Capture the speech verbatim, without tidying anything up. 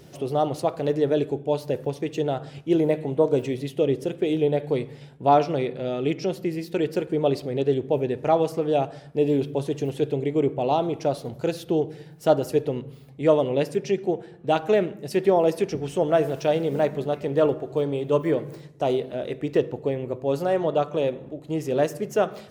Što znamo, svaka nedelja Velikog posta je posvećena ili nekom događaju iz istorije crkve ili nekoj važnoj ličnosti iz istorije crkve. Imali smo i nedelju pobjede pravoslavlja, nedelju posvećenu Svetom Grigoriju Palami, časnom krstu, sada Svetom Jovanu Lestvičniku. Dakle, Sveti Jovan Lestvičnik u svom najznačajnijem, najpoznatijem delu po kojem je i dobio taj epitet po kojem ga poznajemo, dakle u knjizi Lestvica,